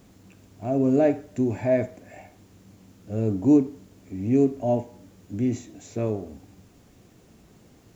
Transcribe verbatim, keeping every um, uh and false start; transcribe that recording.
I would like to have a good view of Bissau